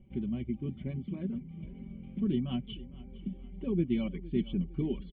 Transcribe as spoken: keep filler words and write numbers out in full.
to make a good translator? Pretty much. There'll be the odd exception, of course.